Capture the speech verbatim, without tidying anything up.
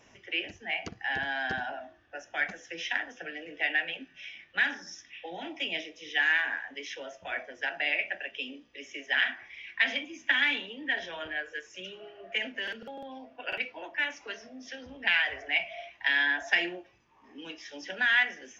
três, né, uh, com as portas fechadas, trabalhando internamente, mas ontem a gente já deixou as portas abertas para quem precisar. A gente está ainda, Jonas, assim, tentando recolocar as coisas nos seus lugares, né, uh, saiu muitos funcionários,